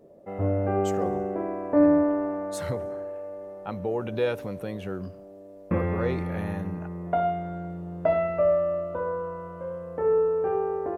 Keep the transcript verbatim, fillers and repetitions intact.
struggle. And so I'm bored to death when things are, are great, and